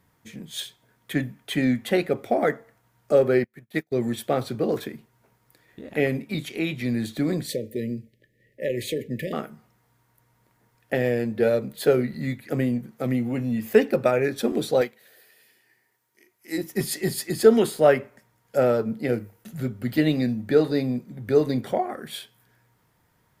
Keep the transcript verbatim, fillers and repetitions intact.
to to take a part of a particular responsibility, yeah. and each agent is doing something at a certain time. And um, so you, I mean, I mean, when you think about it, it's almost like it's it's it's it's almost like um, you know, the beginning in building building cars.